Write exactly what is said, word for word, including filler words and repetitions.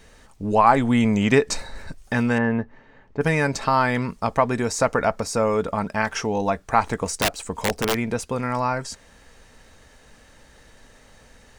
why we need it. And then depending on time, I'll probably do a separate episode on actual like practical steps for cultivating discipline in our lives.